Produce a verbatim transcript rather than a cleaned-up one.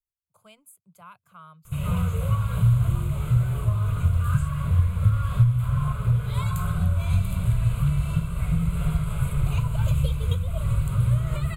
Quince dot com.